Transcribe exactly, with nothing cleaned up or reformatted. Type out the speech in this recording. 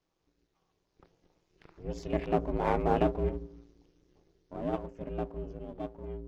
يصلح لكم أعمالكم ويغفر لكم ذنوبكم